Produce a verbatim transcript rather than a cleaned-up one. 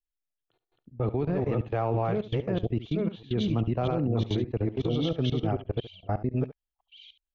Beguda entre altres gregues, vikings i esmentada en les literatures escandinaves.